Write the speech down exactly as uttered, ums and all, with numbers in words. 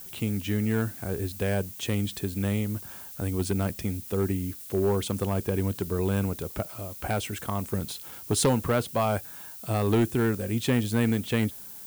King Junior Uh, his dad changed his name. I think it was in nineteen thirty-four or something like that. He went to Berlin, went to a pa- uh, pastor's conference, was so impressed by uh, Luther that he changed his name, then changed